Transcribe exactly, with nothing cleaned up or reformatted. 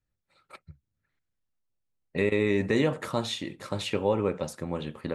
Et d'ailleurs, Crunchy, Crunchyroll, ouais, parce que moi j'ai pris la